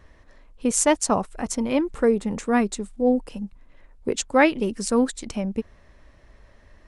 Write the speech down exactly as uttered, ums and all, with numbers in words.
He set off at an imprudent rate of walking, which greatly exhausted him.